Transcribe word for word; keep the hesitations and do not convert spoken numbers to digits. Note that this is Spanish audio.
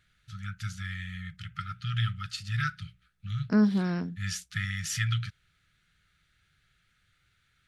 estudiantes de preparatoria o bachillerato, ¿no? Uh-huh. Este, siendo que